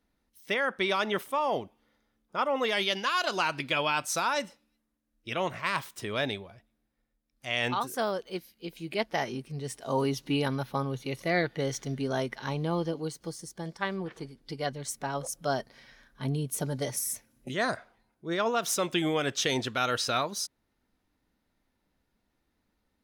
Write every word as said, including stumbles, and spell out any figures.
Therapy on your phone. Not only are you not allowed to go outside, you don't have to anyway. And also, if if you get that, you can just always be on the phone with your therapist and be like, I know that we're supposed to spend time with t- together, spouse, but I need some of this. Yeah. We all have something we want to change about ourselves.